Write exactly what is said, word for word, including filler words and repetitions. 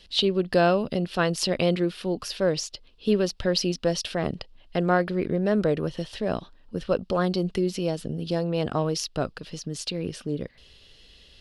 She would go and find Sir Andrew Ffoulkes first. He was Percy's best friend, and Marguerite remembered with a thrill with what blind enthusiasm the young man always spoke of his mysterious leader.